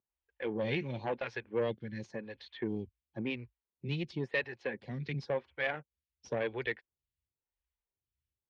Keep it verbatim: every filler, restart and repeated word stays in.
away, or how does it work when I send it to, I mean, Neat, you said it's an accounting software, so I would ex